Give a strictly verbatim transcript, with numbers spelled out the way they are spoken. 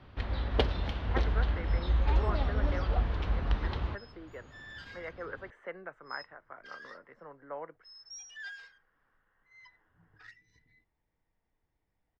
Happy birthday, baby. Du får selv en gave. Jeg kan selv se igen. Men jeg kan jo altså ikke sende dig så meget herfra, når det er sådan nogle lorte